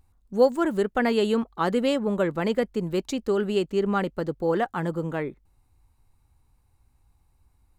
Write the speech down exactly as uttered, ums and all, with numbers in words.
ஒவ்வொரு விற்பனையையும் அதுவே உங்கள் வணிகத்தின் வெற்றி தோல்வியை தீர்மானிப்பது போல அணுகுங்கள்.